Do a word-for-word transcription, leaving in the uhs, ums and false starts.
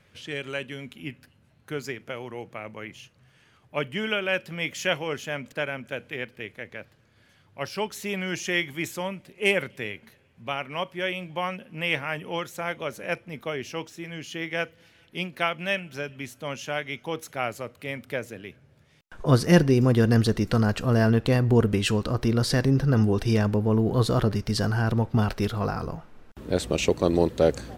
sér legyünk itt Közép-Európába is. A gyűlölet még sehol sem teremtett értékeket. A sokszínűség viszont érték, bár napjainkban néhány ország az etnikai sokszínűséget inkább nemzetbiztonsági kockázatként kezeli. Az Erdélyi Magyar Nemzeti Tanács alelnöke Borbély Zsolt Attila szerint nem volt hiába való az aradi tizenhármak mártír halála. Ezt már sokan mondták,